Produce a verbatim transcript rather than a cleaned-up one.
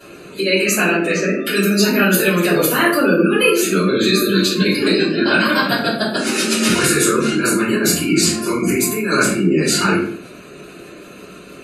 Y hay que estar antes, ¿eh? Pero tú piensas que ahora nos tenemos que acostar con los lunes. No, pero si esta noche no hay que ir. Pues eso, las mañanas Kiss con Cristina Las Niñas.